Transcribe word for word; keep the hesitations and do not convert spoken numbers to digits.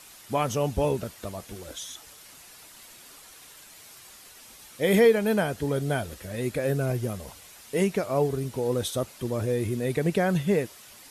vaan se on poltettava tulessa. Ei heidän enää tule nälkä, eikä enää jano, eikä aurinko ole sattuva heihin, eikä mikään he